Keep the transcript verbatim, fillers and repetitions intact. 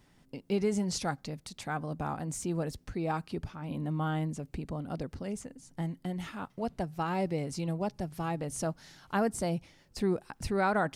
it, it is instructive to travel about and see what is preoccupying the minds of people in other places, and, and how what the vibe is, you know, what the vibe is. So I would say through throughout our